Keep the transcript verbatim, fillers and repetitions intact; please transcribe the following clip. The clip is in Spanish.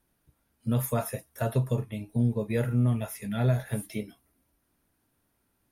No fue aceptado por ningún gobierno nacional argentino.